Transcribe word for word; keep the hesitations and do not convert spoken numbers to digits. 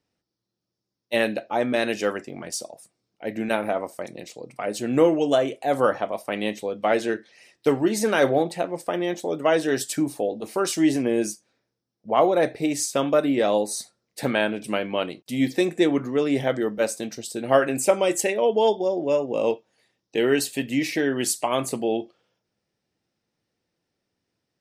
And I manage everything myself. I do not have a financial advisor, nor will I ever have a financial advisor. The reason I won't have a financial advisor is twofold. The first reason is, why would I pay somebody else to manage my money? Do you think they would really have your best interest in heart? And some might say, oh, well, well, well, well, there is fiduciary responsible